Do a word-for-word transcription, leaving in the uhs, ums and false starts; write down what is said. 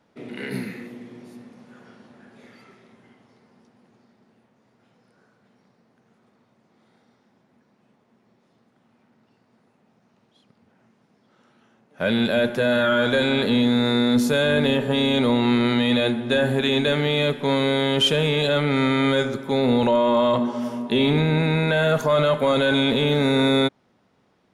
هل أتى على الإنسان حين من الدهر لم يكن شيئا مذكورا إنا خلقنا الإنسان